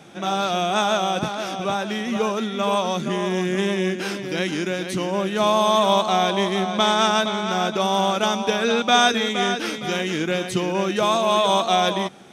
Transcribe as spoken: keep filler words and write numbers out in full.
ولی الله غیر تو یا علی من ندارم دلبری غیر تو یا علی